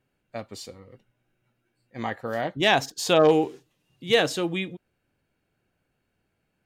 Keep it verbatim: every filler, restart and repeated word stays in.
episode. Am I correct? Yes. So, yeah. So we